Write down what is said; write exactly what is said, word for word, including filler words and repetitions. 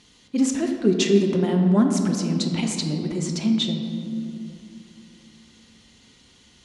It is perfectly true that the man once presumed to pester me with his attention.